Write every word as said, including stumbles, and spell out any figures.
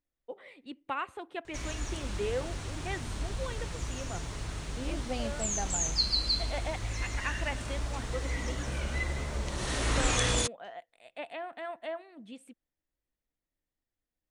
e passa o que a pessoa entendeu, um resumo ainda por cima. E inventa ainda mais. É, é, acrescenta umas coisas que nem existem. Então, é, é, é, é um disse